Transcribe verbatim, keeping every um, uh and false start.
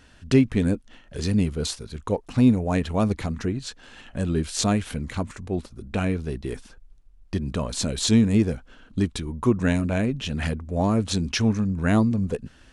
deep in it as any of us that had got clean away to other countries and lived safe and comfortable to the day of their death. Didn't die so soon either, lived to a good round age and had wives and children round them that